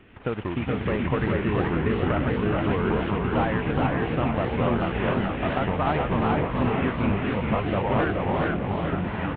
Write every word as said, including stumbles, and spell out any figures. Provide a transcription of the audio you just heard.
so to speak, and play according to this references or desire, desire, some level of, aside from, you know, talk about water,